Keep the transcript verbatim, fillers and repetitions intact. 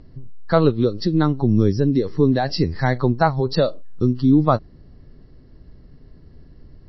Các lực lượng chức năng cùng người dân địa phương đã triển khai công tác hỗ trợ, ứng cứu và